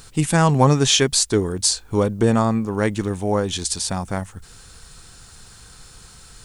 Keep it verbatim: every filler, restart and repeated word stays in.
He found one of the ship's stewards who had been on the regular voyages to South Africa.